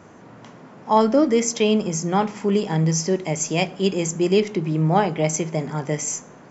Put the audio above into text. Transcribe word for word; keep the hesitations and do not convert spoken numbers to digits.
Although this strain is not fully understood as yet, it is believed to be more aggressive than others.